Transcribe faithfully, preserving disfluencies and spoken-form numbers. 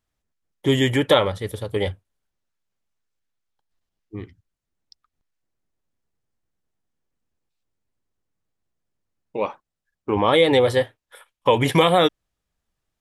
tujuh juta mas itu satunya. Hmm. Wah, lumayan ya mas ya. Hobi mahal.